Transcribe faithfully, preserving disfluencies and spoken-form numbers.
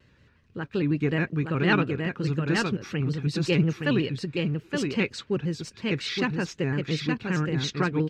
Luckily, we get out. We got out of it because of a distant friend who's a gang affiliate. A gang affiliate. His tax would his tax shut us down as we currently struggle